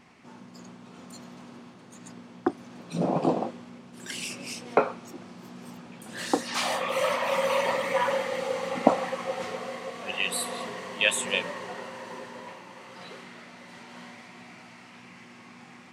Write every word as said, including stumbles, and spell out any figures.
Which is yesterday.